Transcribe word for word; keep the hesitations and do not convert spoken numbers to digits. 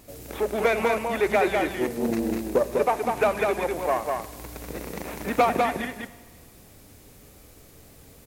Son gouvernement illégal. C'est pas ça,